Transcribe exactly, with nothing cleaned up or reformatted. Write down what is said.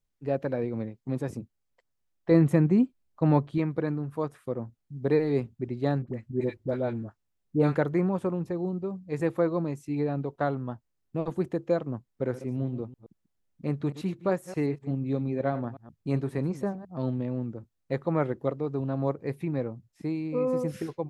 Ya te la digo, mire, comienza así. Te encendí como quien prende un fósforo, breve, brillante, directo al alma. Y aunque ardimos solo un segundo, ese fuego me sigue dando calma. No fuiste eterno, pero sí mundo. En tu chispa se fundió mi drama, y en tu ceniza aún me hundo. Es como el recuerdo de un amor efímero. Sí, se Uf, sintió como